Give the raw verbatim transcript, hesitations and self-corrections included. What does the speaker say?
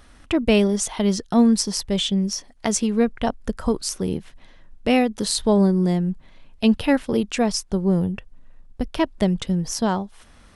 Doctor Bayliss had his own suspicions as he ripped up the coat sleeve, bared the swollen limb, and carefully dressed the wound, but kept them to himself.